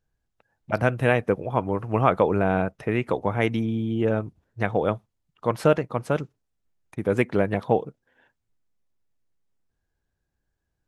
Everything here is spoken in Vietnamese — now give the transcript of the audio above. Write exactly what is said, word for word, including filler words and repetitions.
Bản thân thế này tớ cũng hỏi muốn muốn hỏi cậu là thế thì cậu có hay đi ờ, nhạc hội không? Concert ấy, concert thì tớ dịch là nhạc hội.